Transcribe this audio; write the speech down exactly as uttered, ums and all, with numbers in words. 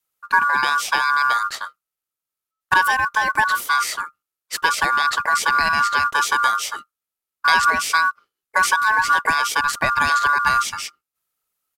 Dormência iminente. Levar o tempo é difícil, especialmente com semanas de antecedência. Mesmo assim, conseguimos reconhecer os padrões de mudanças.